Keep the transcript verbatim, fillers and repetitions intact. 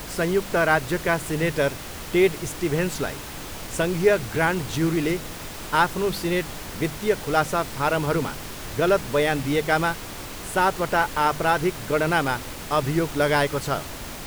संयुक्त राज्यका senator Ted स्टिभेन्सलाई सङ्घीय ग्रान्ड ज्युरीले आफ्नो सिनेट वित्तीय खुलासा फारमहरूमा गलत बयान दिएकामा सातवटा आपराधिक गणनामा अभियोग लगाएको छ।